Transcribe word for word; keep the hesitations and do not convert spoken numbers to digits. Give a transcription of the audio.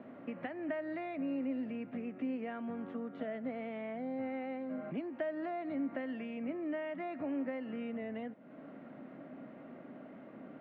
ತಂದಲ್ಲೇ ನೀನಿಲ್ಲಿ ಪ್ರೀತಿಯ ಮುನ್ಸೂಚನೆ, ನಿಂತಲ್ಲೇ ನಿಂತಲ್ಲಿ ನಿನ್ನಡೆ ಗುಂಗಲ್ಲಿ ನೆನೆ